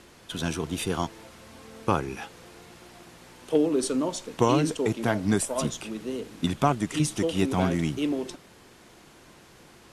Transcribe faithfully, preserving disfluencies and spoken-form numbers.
Sous un jour différent, Paul. Paul est agnostique. Il parle du Christ qui est en lui.